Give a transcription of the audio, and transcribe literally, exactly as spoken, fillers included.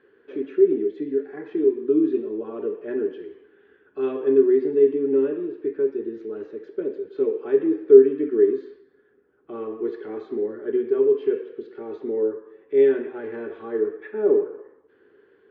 treating you, so you're actually losing a lot of energy. Uh, and the reason they do ninety is because it is less expensive. So I do thirty degrees, uh, which costs more. I do double chips, which costs more, and I have higher power.